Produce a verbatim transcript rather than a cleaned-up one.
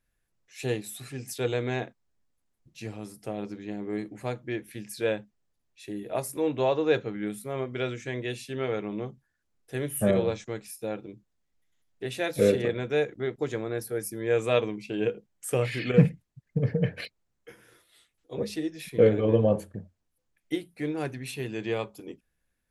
Şey, su filtreleme cihazı tarzı bir, yani böyle ufak bir filtre şeyi. Aslında onu doğada da yapabiliyorsun ama biraz üşengeçliğime ver onu. Temiz suya He, ulaşmak isterdim. Yaşar şey evet. yerine de böyle kocaman S O S'imi yazardım şeye, sahile. Ama şeyi düşün Evet, o da yani. mantıklı. İlk gün hadi bir şeyleri yaptın.